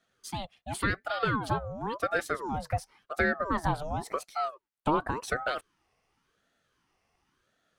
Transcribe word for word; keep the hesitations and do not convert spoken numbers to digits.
Sim, isso aí usa muitas dessas músicas. Então é uma dessas músicas que tocam em sertanejo.